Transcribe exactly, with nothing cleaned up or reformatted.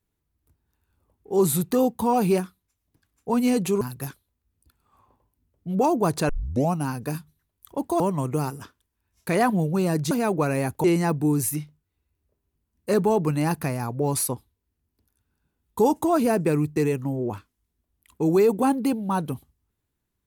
ozute oke ọhịa onye jụrụ na-aga. Mgbe ọ gwachara mgbe ọ na-aga oke ọnọdụ ala ka ya nwe onwe ya ji ọhịa gwara ya ka o ya bụ ozi ebe ọ bụ na ya ka ya agba ọsọ. Ka oke ọhịa bịarutere n'ụwa, o wee gwa ndị mmadụ